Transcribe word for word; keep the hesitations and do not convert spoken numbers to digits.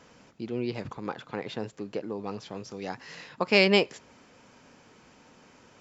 we don't really have much connections to get lobangs from, so yeah. Okay, next.